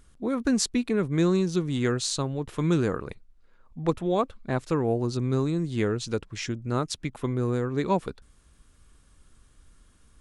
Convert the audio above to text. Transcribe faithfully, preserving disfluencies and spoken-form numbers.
We have been speaking of millions of years somewhat familiarly. But what, after all, is a million years that we should not speak familiarly of it?